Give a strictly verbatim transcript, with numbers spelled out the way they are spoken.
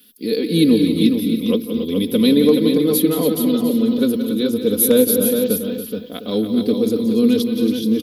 E no limite, pronto, no limite também a nível internacional, uma empresa portuguesa ter acesso, né? Há muita coisa que mudou nestes, nestes